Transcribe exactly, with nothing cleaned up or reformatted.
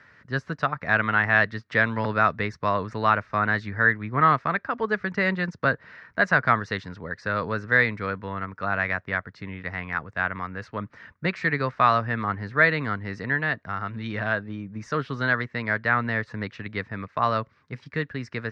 just the talk Adam and I had, just general about baseball. It was a lot of fun. As you heard, we went off on a couple different tangents, but that's how conversations work. So it was very enjoyable, and I'm glad I got the opportunity to hang out with Adam on this one. Make sure to go follow him on his writing, on his internet. Um, the, uh, the, the socials and everything are down there, so make sure to give him a follow. If you could, please give us